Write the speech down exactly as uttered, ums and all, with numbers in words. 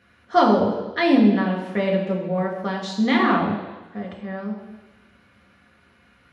"Ho! I am not afraid of the war flash now," cried Harald.